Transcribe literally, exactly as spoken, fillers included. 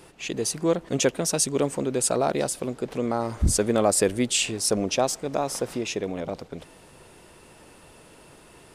Și, desigur, încercăm să asigurăm fondul de salarii astfel încât lumea să vină la servici, să muncească, dar să fie și remunerată pentru